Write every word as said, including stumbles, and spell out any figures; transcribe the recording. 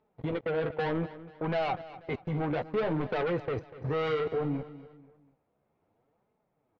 tiene que ver con una estimulación muchas veces de un